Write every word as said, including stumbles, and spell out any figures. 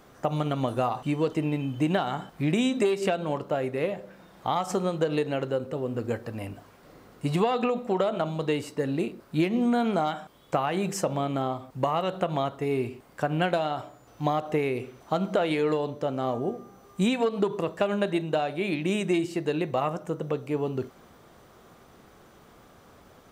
ತಮ್ಮನ ಮಗ. ಇವತ್ತಿನ ದಿನ ಇಡೀ ದೇಶ ನೋಡ್ತಾ ಇದೆ ಹಾಸನದಲ್ಲಿ ನಡೆದಂಥ ಒಂದು ಘಟನೆಯನ್ನು. ನಿಜವಾಗ್ಲೂ ಕೂಡ ನಮ್ಮ ದೇಶದಲ್ಲಿ ಹೆಣ್ಣನ್ನು ತಾಯಿಗೆ ಸಮಾನ, ಭಾರತ ಮಾತೆ, ಕನ್ನಡ ಮಾತೆ ಅಂತ ಹೇಳುವಂಥ ನಾವು ಈ ಒಂದು ಪ್ರಕರಣದಿಂದಾಗಿ ಇಡೀ ದೇಶದಲ್ಲಿ ಭಾರತದ ಬಗ್ಗೆ ಒಂದು